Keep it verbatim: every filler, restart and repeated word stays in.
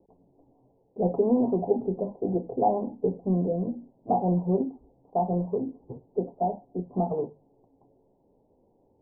La commune regroupe les quartiers de Klein-Effingen, Mahrenholz, Fahrenholz, Texas et Schmarlow.